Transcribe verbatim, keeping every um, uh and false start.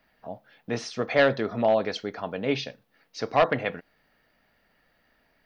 This is repaired through homologous recombination. So PARP inhibitors